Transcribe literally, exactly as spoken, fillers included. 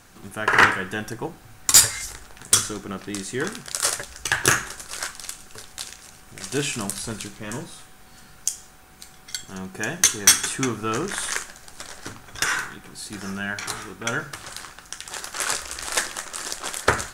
In fact, they look identical. Let's open up these here. Additional sensor panels. Okay, we have two of those. You can see them there a little bit better.